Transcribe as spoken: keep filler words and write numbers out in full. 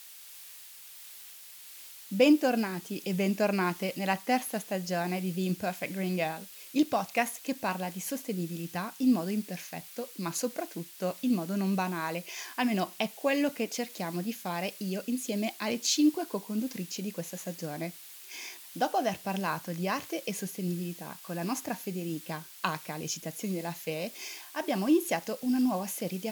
Bentornati e bentornate nella terza stagione di The Imperfect Green Girl, il podcast che parla di sostenibilità in modo imperfetto, ma soprattutto in modo non banale. Almeno è quello che cerchiamo di fare io insieme alle cinque co-conduttrici di questa stagione. Dopo aver parlato di arte e sostenibilità con la nostra Federica, H, le citazioni della Fe, abbiamo iniziato una nuova serie di